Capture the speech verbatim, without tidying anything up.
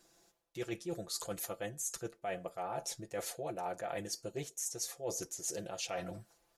Die Regierungskonferenz tritt beim Rat mit der Vorlage eines Berichts des Vorsitzes in Erscheinung.